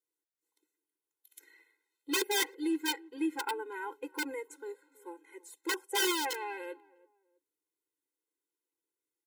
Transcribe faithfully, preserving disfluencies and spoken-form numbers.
Lieve, lieve, lieve allemaal, ik kom net terug van het sporten.